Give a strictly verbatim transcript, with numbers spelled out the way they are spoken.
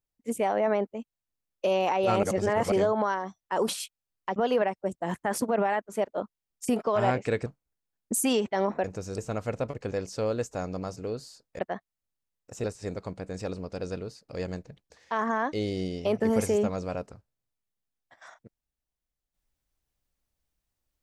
Sí, sí, obviamente. Eh, allá No, en lo que ese pasa no es que ha sido como a, a, ush, a Bolívar cuesta, está súper barato, ¿cierto? Cinco Ah, dólares. creo que Sí, está en oferta, entonces está en oferta porque el del Sol está dando más luz. eh, Sí le está haciendo competencia a los motores de luz, obviamente. ajá, Y, y por entonces eso está sí. más barato.